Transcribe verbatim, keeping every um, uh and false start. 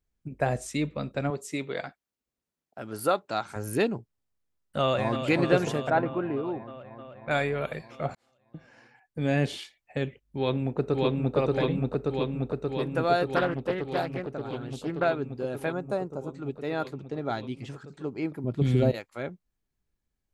انت هتسيبه؟ انت ناوي تسيبه يعني؟ بالظبط هخزنه. اه ما هو يعني الجن ده مش هيطلع لي كل يوم. ايوه ايوه فاهم. ماشي حلو. وممكن تطلب ممكن تطلب ممكن تطلب ممكن تطلب انت ممكن بقى تطلب الطلب ممكن التاني تطلب بتاعك ممكن انت، ما احنا تطلب ممكن ماشيين بقى تطلب ممكن بال... فاهم؟ تطلب انت ممكن انت تطلب هتطلب ممكن التاني، انا تطلب هطلب التاني بعديك، اشوفك هتطلب ايه، يمكن ما اطلبش زيك، فاهم؟